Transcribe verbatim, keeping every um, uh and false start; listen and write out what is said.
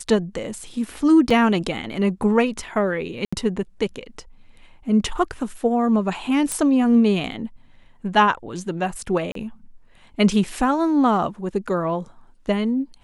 understood this, he flew down again in a great hurry into the thicket, and took the form of a handsome young man. That was the best way. And he fell in love with a girl then